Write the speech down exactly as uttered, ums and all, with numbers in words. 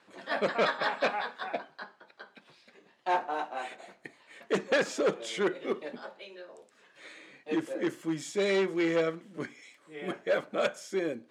That's so true. I know. If if we say we have we, yeah. we have not sinned,